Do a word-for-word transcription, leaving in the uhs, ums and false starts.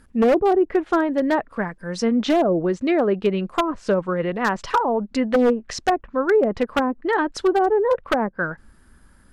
Nobody could find the nutcrackers, and Joe was nearly getting cross over it and asked how did they expect Maria to crack nuts without a nutcracker.